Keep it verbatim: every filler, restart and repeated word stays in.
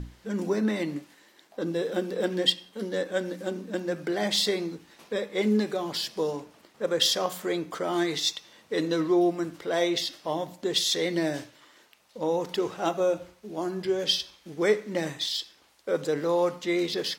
and women, and the and and the and the, and, and, and the blessing in the gospel of a suffering Christ in the Roman place of the sinner, or to have a wondrous witness of the Lord Jesus